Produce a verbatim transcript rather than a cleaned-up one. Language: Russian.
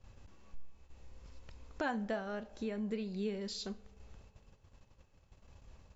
подарки андриеша